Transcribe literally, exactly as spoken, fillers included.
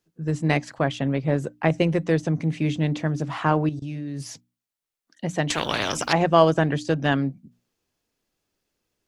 this next question, because I think that there's some confusion in terms of how we use essential oils. I have always understood them